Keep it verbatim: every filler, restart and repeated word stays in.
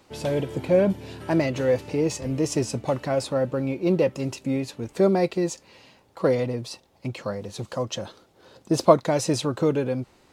Episode of The Curb. I'm Andrew F. Pearce, and this is the podcast where I bring you in-depth interviews with filmmakers, creatives, and curators of culture. This podcast is recorded in